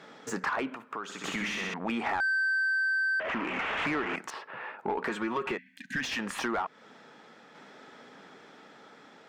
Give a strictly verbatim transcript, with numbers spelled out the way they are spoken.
It's a type of persecution we have to experience. Well, because we look at Christians throughout